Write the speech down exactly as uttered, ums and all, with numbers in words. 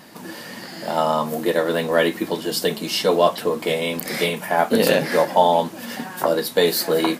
Um, we'll get everything ready. People just think you show up to a game, the game happens, yeah. and you go home. But it's basically